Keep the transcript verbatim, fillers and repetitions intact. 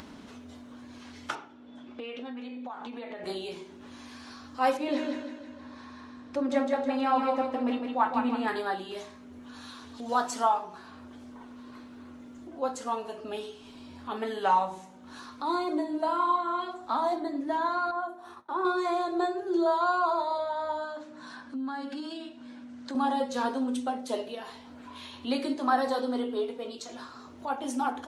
पेट में मेरी पॉटी भी अटक गई है। आई फील तुम जब जब नहीं आओगे तब तक मेरी पॉटी भी नहीं आने वाली है। What's wrong? What's wrong with me? I'm in love. I'm in love. I'm in love. I am in love. माइगी, तुम्हारा जादू मुझ पर चल गया है, लेकिन तुम्हारा जादू मेरे पेट पे नहीं चला। What is not